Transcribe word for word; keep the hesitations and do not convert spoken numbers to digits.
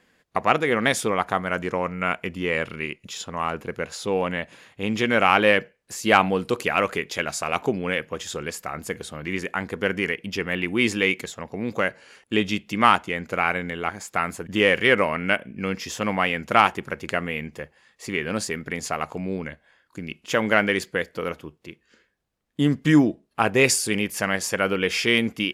A parte che non è solo la camera di Ron e di Harry, ci sono altre persone e in generale si ha molto chiaro che c'è la sala comune e poi ci sono le stanze che sono divise, anche per dire i gemelli Weasley, che sono comunque legittimati a entrare nella stanza di Harry e Ron, non ci sono mai entrati praticamente, si vedono sempre in sala comune, quindi c'è un grande rispetto tra tutti. In più, adesso iniziano a essere adolescenti